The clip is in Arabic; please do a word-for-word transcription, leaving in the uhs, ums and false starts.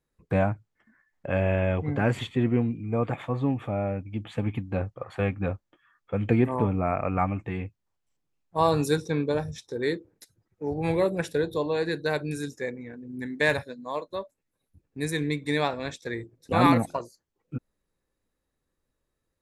بتاع. آه وكنت مم. عايز تشتري بيهم اللي هو تحفظهم، فتجيب سبيكة دهب أو سايق دهب. فأنت جبت اه ولا ولا عملت إيه؟ اه نزلت امبارح اشتريت، وبمجرد ما اشتريت والله لقيت الدهب نزل تاني، يعني من امبارح للنهارده نزل مية جنيه بعد ما انا اشتريت، يا وانا عم عارف حظي.